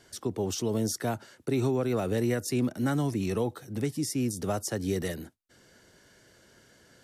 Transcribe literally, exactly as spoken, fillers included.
Biskupov Slovenska prihovorila veriacim na nový rok dvetisícdvadsaťjeden.